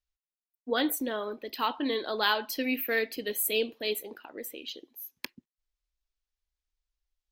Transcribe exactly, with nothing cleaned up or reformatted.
Once known, the toponym allowed to refer to the same place in conversations.